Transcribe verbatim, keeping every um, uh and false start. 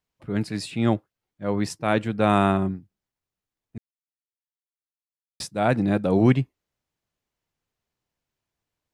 Antes eles tinham é, o estádio da cidade, né, da U R I.